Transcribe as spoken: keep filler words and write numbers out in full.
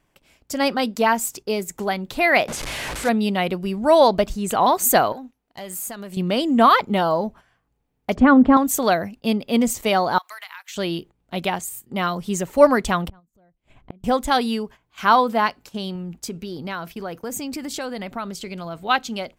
Tonight, my guest is Glenn Carrott from United We Roll, but he's also, as some of you may not know, a town councillor in Innisfail, Alberta. Actually, I guess now he's a former town councillor, and he'll tell you how that came to be. Now, if you like listening to the show, then I promise you're going to love watching it.